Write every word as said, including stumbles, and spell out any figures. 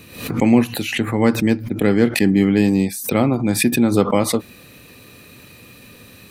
Поможет отшлифовать методы проверки объявлений стран относительно запасов